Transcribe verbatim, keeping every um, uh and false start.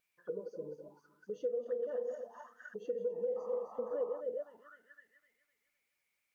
Monsieur Monsieur le bourgmestre, ouvrez,